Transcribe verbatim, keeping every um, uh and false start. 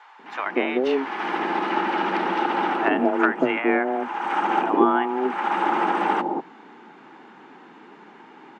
to our gauge, and purge the air, align.